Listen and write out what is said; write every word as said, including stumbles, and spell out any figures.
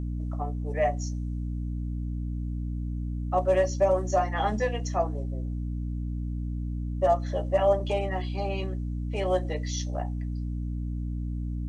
en Konkurrenz. Aber es wollen seine andere Talmiden, welche wollen gehen heim, vielen dich schlecht.